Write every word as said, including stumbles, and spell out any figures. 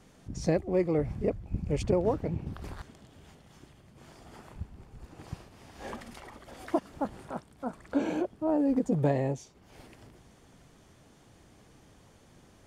Scent wiggler. Yep, they're still working. I think it's a bass.